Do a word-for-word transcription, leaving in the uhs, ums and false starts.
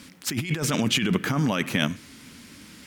See, he doesn't want you to become like him.